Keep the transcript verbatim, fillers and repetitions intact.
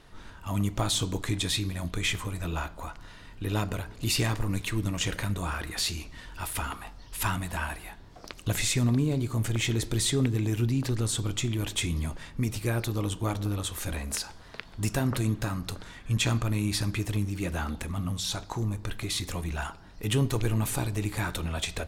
A ogni passo boccheggia simile a un pesce fuori dall'acqua. Le labbra gli si aprono e chiudono cercando aria, sì, ha fame, fame d'aria. La fisionomia gli conferisce l'espressione dell'erudito dal sopracciglio arcigno, mitigato dallo sguardo della sofferenza. Di tanto in tanto inciampa nei San Pietrini di Via Dante, ma non sa come e perché si trovi là. È giunto per un affare delicato nella città